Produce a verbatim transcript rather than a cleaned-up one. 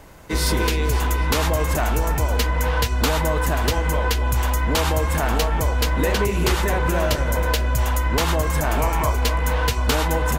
This shit. One more time. One more. One more time. One more. One more time. One more. Let me hit that blood. One more time. One more. One more time.